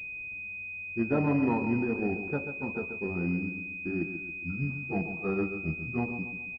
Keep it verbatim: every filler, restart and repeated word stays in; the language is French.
Les amendements numéros quatre cent quatre-vingt-huit et huit cent treize sont identiques.